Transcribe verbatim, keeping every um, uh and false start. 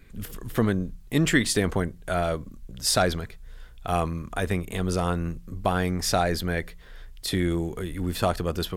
f- from an intrigue standpoint, uh, Seismic. Um, I think Amazon buying Seismic to, we've talked about this